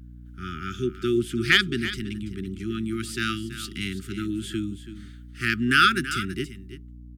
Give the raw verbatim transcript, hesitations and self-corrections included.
Uh, I hope those who have been attending, you've been enjoying yourselves, and for those who have not attended,